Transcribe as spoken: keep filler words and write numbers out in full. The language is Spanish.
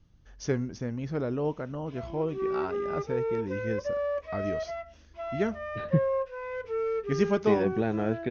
Se, se me hizo la loca, no, que joven, que, ah, ya sabes que le dije adiós. Y ya. Y así fue Sí, todo. de plano, es que